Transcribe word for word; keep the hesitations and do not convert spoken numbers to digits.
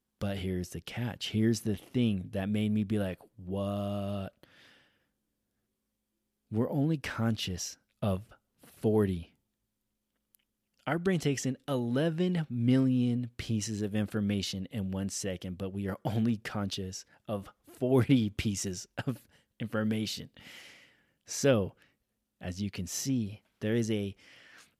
But here's the catch. Here's the thing that made me be like, what? We're only conscious of forty. Our brain takes in eleven million pieces of information in one second, but we are only conscious of forty pieces of information. So, as you can see, there is a